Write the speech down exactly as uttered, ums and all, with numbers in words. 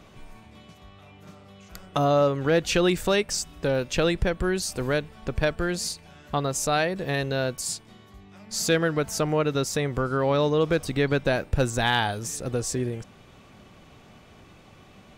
Um, red chili flakes, the chili peppers, the red, the peppers on the side, and uh, it's simmered with somewhat of the same burger oil a little bit to give it that pizzazz of the seating.